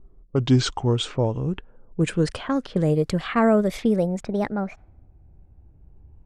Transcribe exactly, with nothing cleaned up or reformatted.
A discourse followed, which was calculated to harrow the feelings to the utmost.